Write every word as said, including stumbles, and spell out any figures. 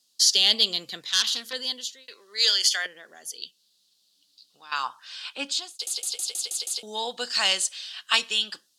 standing and compassion for the industry really started at Resi. Wow. It's just it's, it's, it's, it's cool because I think